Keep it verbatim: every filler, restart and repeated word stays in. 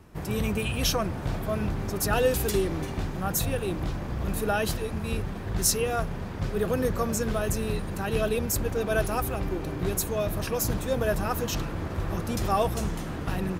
Diejenigen, die eh schon von Sozialhilfe leben, von Hartz vier leben und vielleicht irgendwie bisher über die Runde gekommen sind, weil sie einen Teil ihrer Lebensmittel bei der Tafel abgeholt haben, die jetzt vor verschlossenen Türen bei der Tafel stehen. Auch die brauchen einen